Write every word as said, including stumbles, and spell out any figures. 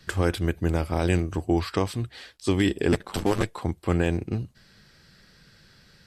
heute mit Mineralien und Rohstoffen sowie Elektronikkomponenten